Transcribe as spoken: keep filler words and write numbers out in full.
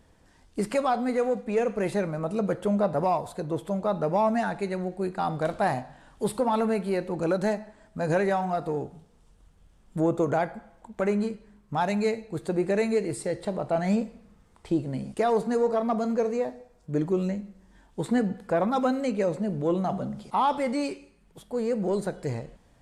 इसके बाद में जब वो पीयर प्रेशर में, मतलब बच्चों का दबाव, उसके दोस्तों का दबाव में आके जब वो कोई काम करता है, उसको मालूम है कि ये तो गलत है, मैं घर जाऊंगा तो वो तो डांट पड़ेंगी, मारेंगे, कुछ तो भी करेंगे, इससे अच्छा बताना ही ठीक नहीं। क्या उसने वो करना बंद कर दिया? बिल्कुल नहीं, उसने करना बंद नहीं किया, उसने बोलना बंद किया। आप यदि उसको ये बोल सकते हैं